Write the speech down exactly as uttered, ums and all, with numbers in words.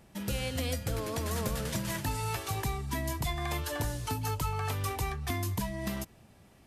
que le doy.